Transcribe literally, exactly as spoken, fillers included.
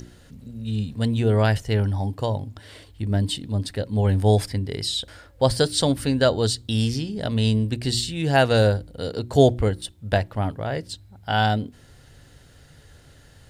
You, when you arrived here in Hong Kong, you mentioned you want to get more involved in this. Was that something that was easy? I mean, because you have a, a corporate background, right? Um,